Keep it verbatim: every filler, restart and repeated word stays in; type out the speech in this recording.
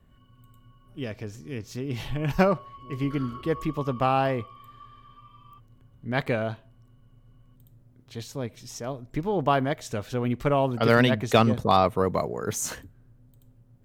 Yeah, because it's, you know, if you can get people to buy mecha, just like sell, people will buy mech stuff. So when you put all the, are there any Gunpla of Robot Wars?